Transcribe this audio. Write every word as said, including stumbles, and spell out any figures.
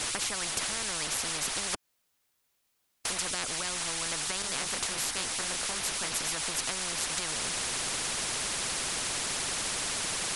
I shall eternally see his evil into that well-hole in a vain effort to escape from the consequences of his own doing.